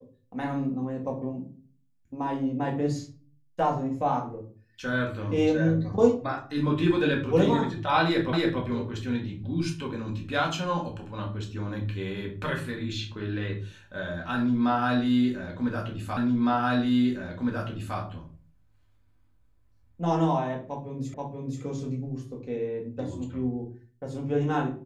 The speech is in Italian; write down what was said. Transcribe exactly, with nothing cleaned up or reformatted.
A me non, non mi è proprio mai, mai pensato di farlo. Certo, E mh, certo. poi Ma il motivo delle proteine volevo... vegetali è proprio, è proprio una questione di gusto che non ti piacciono o proprio una questione che preferisci quelle eh, animali eh, come dato di fatto? Animali eh, come dato di fatto? No, no, è proprio un, dis- proprio un discorso di gusto che mi Di piacciono gusto. più, mi piacciono più animali.